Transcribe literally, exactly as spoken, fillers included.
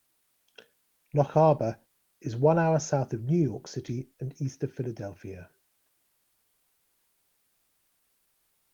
Loch Arbour is one hour south of New York City and east of Philadelphia.